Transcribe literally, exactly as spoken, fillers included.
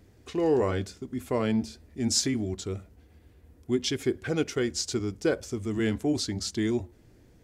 chloride that we find in seawater, which if it penetrates to the depth of the reinforcing steel